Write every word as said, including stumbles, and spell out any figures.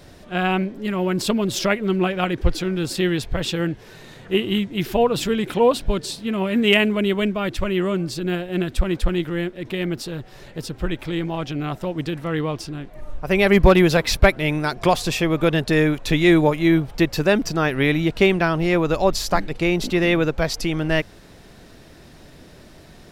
Um, you know, when someone's striking them like that, he puts her under serious pressure, and he, he fought us really close. But you know, in the end, when you win by twenty runs in a in a twenty twenty game, it's a it's a pretty clear margin, and I thought we did very well tonight. I think everybody was expecting that Gloucestershire were going to do to you what you did to them tonight. Really, you came down here with the odds stacked against you. They were the best team in there.